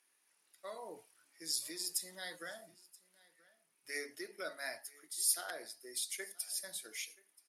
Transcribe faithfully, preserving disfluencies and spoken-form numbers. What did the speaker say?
Oh, he's visiting Iran. The diplomat criticized the strict censorship.